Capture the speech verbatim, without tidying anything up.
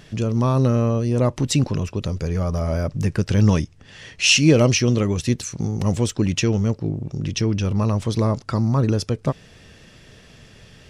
germană era puțin cunoscută în perioada aia de către noi. Și eram și eu îndrăgostit, am fost cu liceul meu, cu liceul german, am fost la cam marile spectacole.